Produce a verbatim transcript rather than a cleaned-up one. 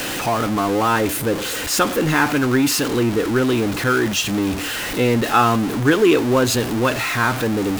part of my life, but something happened recently that really encouraged me. And um, really it wasn't what happened that